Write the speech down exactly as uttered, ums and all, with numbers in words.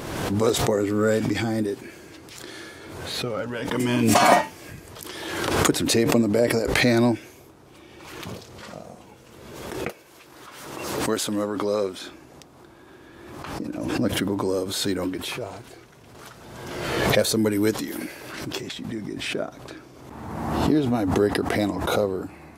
The bus bar is right behind it. So I recommend put some tape on the back of that panel. Uh, wear some rubber gloves. You know, electrical gloves so you don't get shocked. Have somebody with you in case you do get shocked. Here's my breaker panel cover.